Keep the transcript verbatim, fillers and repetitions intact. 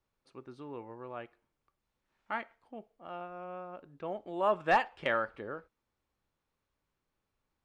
with Azula, where we're like, all right, cool. Uh, don't love that character.